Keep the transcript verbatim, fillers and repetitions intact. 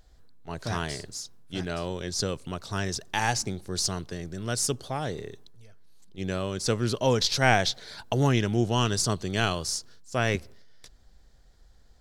my Facts. clients, you Facts. know? And so if my client is asking for something, then let's supply it. Yeah. You know? And so if it's, oh, it's trash, I want you to move on to something else. It's like,